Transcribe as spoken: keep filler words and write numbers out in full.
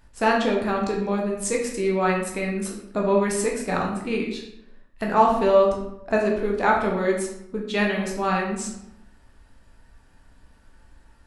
Sancho counted more than sixty wineskins of over six gallons each, and all filled, as it proved afterwards, with generous wines.